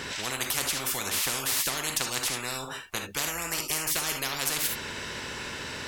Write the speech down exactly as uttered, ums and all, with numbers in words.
Wanted to catch you before the show started to let you know that Better on the Inside now has a